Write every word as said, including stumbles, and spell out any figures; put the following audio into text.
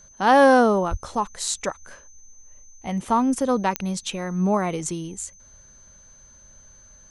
Oh, a clock struck, and Thong settled back in his chair more at his ease.